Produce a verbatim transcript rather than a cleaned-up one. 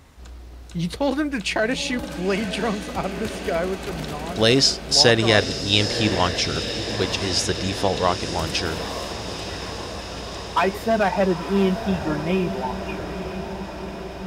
You told him to try to shoot blade drones out of the sky with the non- Blaze said he had an E M P launcher, which is the default rocket launcher. I said I had an E M P grenade launcher.